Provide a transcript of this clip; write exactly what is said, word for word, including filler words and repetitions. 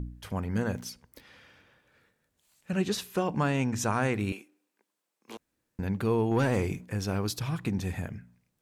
twenty minutes. And I just felt my anxiety and go away as I was talking to him.